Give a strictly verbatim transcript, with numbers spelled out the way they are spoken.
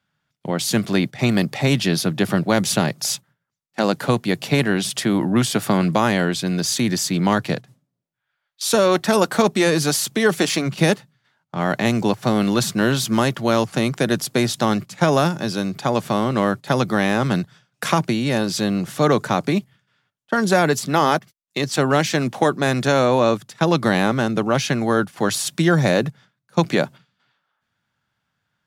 or simply payment pages of different websites. Telecopia caters to Russophone buyers in the C two C market. So Telecopia is a spearfishing kit. Our Anglophone listeners might well think that it's based on tele, as in telephone or telegram, and copy, as in photocopy. Turns out it's not. It's a Russian portmanteau of telegram and the Russian word for spearhead, kopya.